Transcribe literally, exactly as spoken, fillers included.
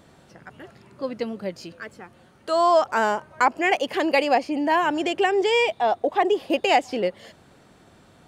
আচ্ছা, আপনার? কবিতা মুখার্জি। আচ্ছা, তো আপনারা এখানকারই বাসিন্দা, আমি দেখলাম যে ওখান দিয়ে হেঁটে আসছিলেন,